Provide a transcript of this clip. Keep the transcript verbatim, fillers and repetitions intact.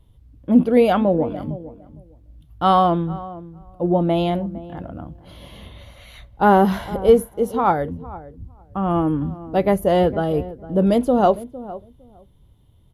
And three, I'm a woman. Um, a woman, I don't know. Uh, it's, it's hard. Um, like I said, like, the mental health